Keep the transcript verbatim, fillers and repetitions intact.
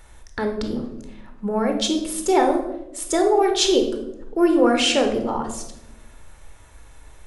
Undo. More cheek still, still more cheek, or you are surely lost.